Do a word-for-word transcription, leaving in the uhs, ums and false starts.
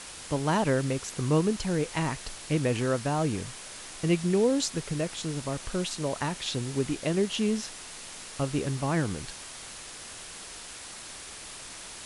The latter makes the momentary act a measure of value, and ignores the connections of our personal action with the energies of the environment.